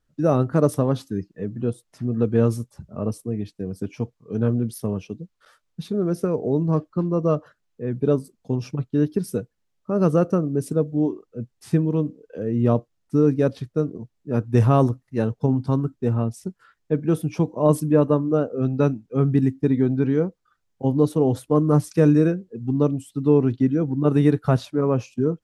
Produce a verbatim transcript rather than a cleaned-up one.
Bir de Ankara Savaşı dedik. E, biliyorsun Timur'la Beyazıt arasında geçti. Mesela çok önemli bir savaş oldu. Şimdi mesela onun hakkında da e, biraz konuşmak gerekirse, kanka zaten mesela bu e, Timur'un e, yaptığı gerçekten ya dehalık, yani komutanlık dehası. E, biliyorsun çok az bir adamla önden ön birlikleri gönderiyor. Ondan sonra Osmanlı askerleri e, bunların üstüne doğru geliyor. Bunlar da geri kaçmaya başlıyor.